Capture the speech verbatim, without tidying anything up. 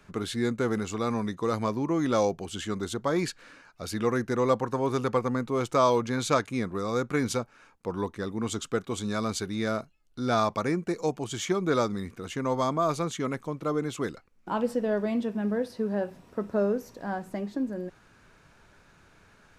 el presidente venezolano Nicolás Maduro y la oposición de ese país. Así lo reiteró la portavoz del Departamento de Estado, Jen Psaki, en rueda de prensa, por lo que algunos expertos señalan sería la aparente oposición de la administración Obama a sanciones contra Venezuela. Obviously, there are a range of members who have proposed uh, sanctions and